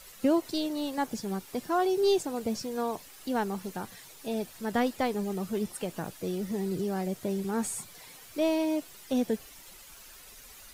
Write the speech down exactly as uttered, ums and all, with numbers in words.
病気になってしまって、代わりにその弟子のイワノフが、えー、まあ、大体のものを振り付けたっていう風に言われています。で、えっと、